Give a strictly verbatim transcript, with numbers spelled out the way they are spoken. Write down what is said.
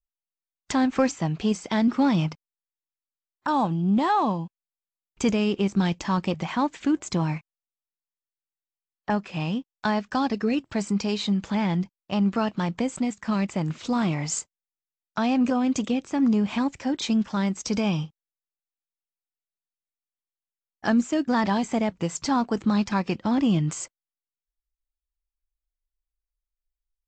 Time for some peace and quiet. Oh no! Today is my talk at the health food store. Okay, I've got a great presentation planned and brought my business cards and flyers. I am going to get some new health coaching clients today. I'm so glad I set up this talk with my target audience.